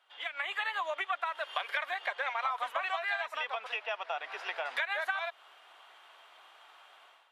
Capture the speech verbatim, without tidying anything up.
या नहीं करेंगे वो भी बता दे, बंद कर दे, कहते हमारा ऑफिस बंद हो गया। बंद किया क्या बता रहे हैं, किस लिए करें?